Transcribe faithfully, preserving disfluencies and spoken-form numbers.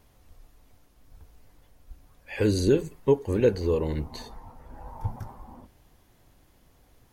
Ḥezzeb uqbel ad d-ḍṛunt.